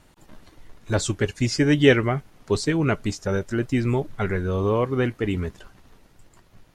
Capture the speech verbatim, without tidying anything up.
La superficie de hierba posee una pista de atletismo alrededor del perímetro.